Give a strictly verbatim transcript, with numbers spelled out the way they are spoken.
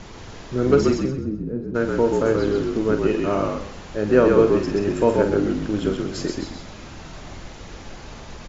Number sequence is nine four five zero two one eight R and date of birth is twenty-fourth February two thousand six.